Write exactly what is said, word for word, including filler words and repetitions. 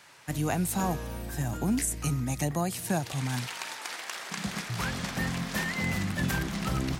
Radio M V, für uns in Meckelburg-Vorpommern.